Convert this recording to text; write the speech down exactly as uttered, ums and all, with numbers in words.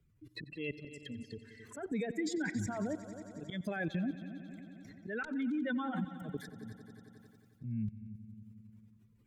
تو كي اثنين اثنين صدق قاعد شنو حسابك الجيم ترايل شنو الالعاب الجديده ما راح تطبق امم